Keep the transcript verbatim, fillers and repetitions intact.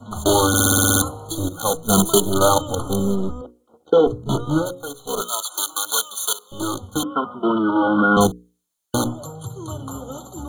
for you to help them figure out what they need. So, in that case, what an expert, like I said, you're pretty comfortable in your role now.